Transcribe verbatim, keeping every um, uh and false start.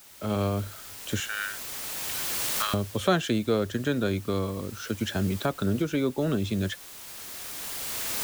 呃，就是呃，不算是一个真正的一个社区产品，它可能就是一个功能性的产